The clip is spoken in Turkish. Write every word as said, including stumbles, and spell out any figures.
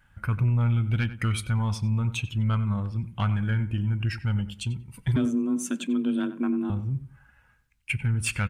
Kadınlarla direkt göz temasından çekinmem lazım. Annelerin diline düşmemek için en azından saçımı düzeltmem lazım. Küpemi çıkart.